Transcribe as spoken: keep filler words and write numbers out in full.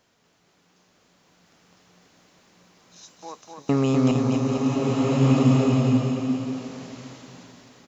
Спот меня.